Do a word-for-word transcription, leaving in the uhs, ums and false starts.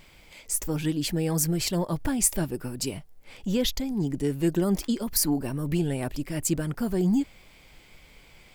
Stworzyliśmy ją z myślą o Państwa wygodzie. Jeszcze nigdy wygląd i obsługa mobilnej aplikacji bankowej nie